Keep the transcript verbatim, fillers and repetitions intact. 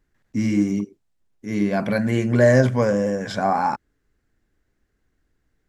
Y, y aprendí inglés pues a,